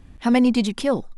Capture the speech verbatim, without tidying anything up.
How many did you kill?